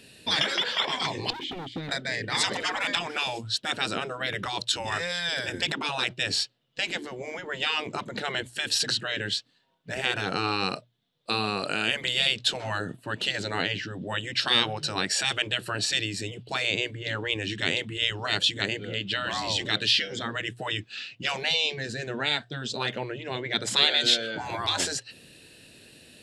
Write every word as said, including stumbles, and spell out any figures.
Like, oh, emotional Saturday, dog. Some people that don't know, Steph has an underrated golf tour. Yeah. And think about it like this. Think of it when we were young, up-and-coming fifth, sixth graders. They had a uh, uh, an N B A tour for kids in our age group where you travel to like seven different cities and you play in N B A arenas. You got N B A refs, you got N B A jerseys, you got the shoes already for you. Your name is in the rafters, like on the, you know, we got the signage yeah, yeah, yeah. on the buses.